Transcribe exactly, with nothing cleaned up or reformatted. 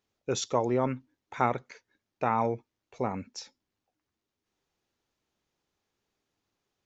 ysgolion, parc, dal, plant.